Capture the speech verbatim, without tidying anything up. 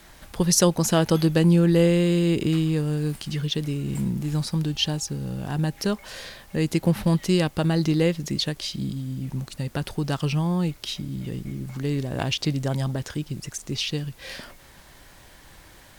professeur au conservatoire de Bagnolet et euh, qui dirigeait des, des ensembles de jazz euh, amateurs, a été confronté à pas mal d'élèves déjà qui, bon, qui n'avaient pas trop d'argent et qui euh, voulaient acheter les dernières batteries, qui disaient que c'était cher.